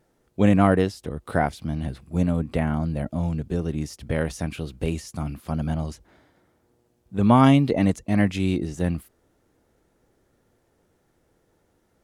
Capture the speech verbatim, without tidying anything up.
When an artist or craftsman has winnowed down their own abilities to bare essentials based on fundamentals, the mind and its energy is then